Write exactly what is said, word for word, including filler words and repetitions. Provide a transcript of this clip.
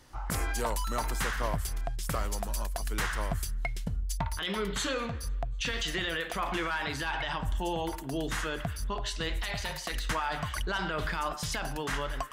Yo, me off a set off. Started on my off, I feel let off. And in room two, Church is doing it properly right, exactly. They have Paul, Wolford, Huxley, X X X Y, Lando Carl, Seb Wilbur and